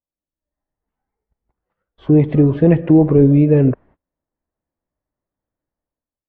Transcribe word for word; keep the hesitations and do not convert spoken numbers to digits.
Su distribución estuvo prohibida en Rusia.